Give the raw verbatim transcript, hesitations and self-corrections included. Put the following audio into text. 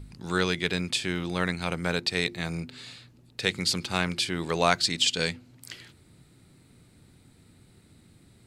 really get into learning how to meditate and taking some time to relax each day.